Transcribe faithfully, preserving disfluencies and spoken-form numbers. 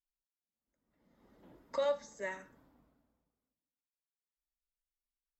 قفزة